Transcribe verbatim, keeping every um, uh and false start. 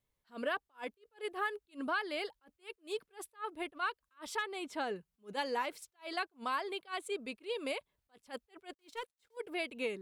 हमरा पार्टी परिधान किनबा लेल एतेक नीक प्रस्ताव भेटबाक आशा नहि छल मुदा लाइफस्टाइलक माल निकासी बिक्रीमे पचहत्तरि प्रतिशत छूट भेटि गेल।